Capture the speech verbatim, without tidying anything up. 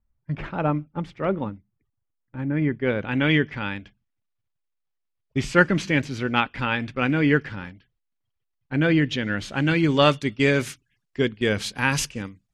God, I'm, I'm struggling. I know you're good. I know you're kind. These circumstances are not kind, but I know you're kind. I know you're generous. I know you love to give good gifts. Ask him.